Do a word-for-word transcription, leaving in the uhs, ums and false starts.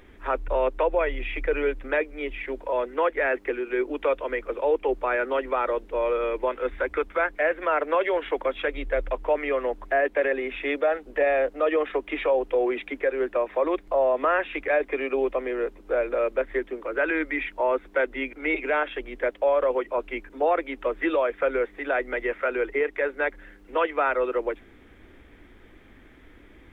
Hát a tavaly is sikerült megnyissuk a nagy elkerülő utat, amelyik az autópálya Nagyváraddal van összekötve. Ez már nagyon sokat segített a kamionok elterelésében, de nagyon sok kis autó is kikerülte a falut. A másik elkerülő út, amiről beszéltünk az előbb is, az pedig még rásegített arra, hogy akik Margita, Zilaj felől, Szilágy megye felől érkeznek, Nagyváradra vagy